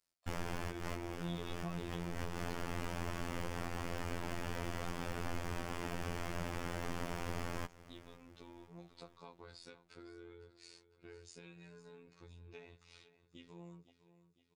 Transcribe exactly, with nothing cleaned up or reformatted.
이분도 목탁하고 에스에프를 쓰는 분인데 이분